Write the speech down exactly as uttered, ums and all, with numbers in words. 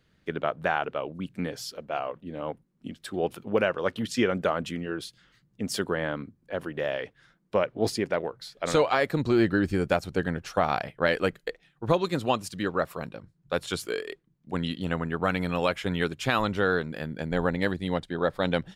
about that, about weakness, about, you know, you're too old for whatever. Like you see it on Don Junior's Instagram every day, but we'll see if that works. I don't so know. I completely agree with you that that's what they're going to try, right? Like Republicans want this to be a referendum. That's just when you, you know, when you're running an election, you're the challenger and, and, and they're running everything you want to be a referendum.